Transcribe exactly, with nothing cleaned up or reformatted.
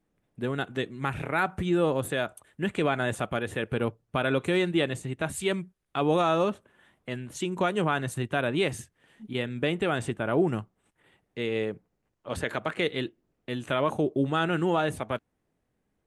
de una, de, más rápido, o sea, no es que van a desaparecer, pero para lo que hoy en día necesitas cien abogados, en cinco años van a necesitar a diez y en veinte van a necesitar a uno. Eh, o sea, capaz que el, el trabajo humano no va a desaparecer